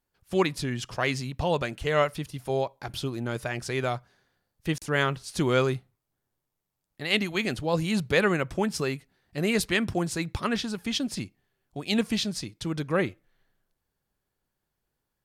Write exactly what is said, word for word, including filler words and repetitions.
forty-two is crazy. Paulo Banchero at fifty-four, absolutely no thanks either. Fifth round, it's too early. And Andy Wiggins, while he is better in a points league, an E S P N points league punishes efficiency or inefficiency to a degree.